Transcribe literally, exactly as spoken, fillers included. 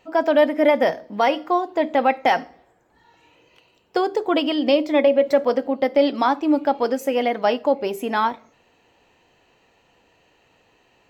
தொடர்கிறது வைகோ திட்டவட்டம். தூத்துக்குடியில் நேற்று நடைபெற்ற பொதுக்கூட்டத்தில் மதிமுக பொதுச் செயலர் வைகோ பேசினார்.